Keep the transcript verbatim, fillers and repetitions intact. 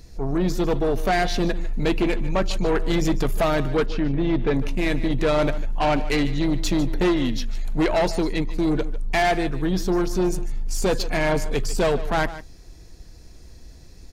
reasonable fashion, making it much more easy to find what you need than can be done on a YouTube page. We also include added resources such as Excel practice